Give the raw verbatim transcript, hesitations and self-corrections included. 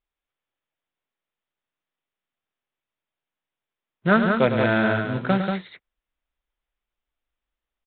なんかね、昔